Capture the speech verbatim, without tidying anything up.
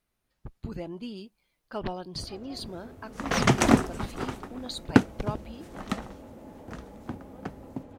Podem dir que el valencianisme ha aconseguit per fi un espai propi